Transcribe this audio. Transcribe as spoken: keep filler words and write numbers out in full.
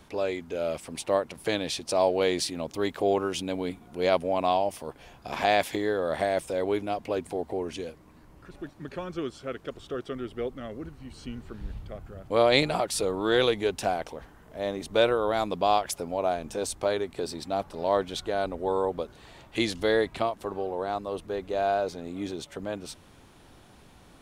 Played uh, from start to finish. It's always, you know, three quarters and then we, we have one off, or a half here or a half there. We've not played four quarters yet. Chris McConzo has had a couple starts under his belt now. What have you seen from your top draft? Well, Enoch's a really good tackler, and he's better around the box than what I anticipated because he's not the largest guy in the world, but he's very comfortable around those big guys, and he uses tremendous